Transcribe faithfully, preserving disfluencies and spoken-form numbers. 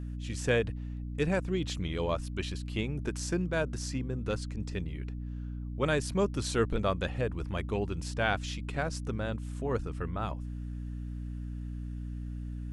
She said, "It hath reached me, O auspicious king, that Sinbad the seaman thus continued. When I smote the serpent on the head with my golden staff, she cast the man forth of her mouth.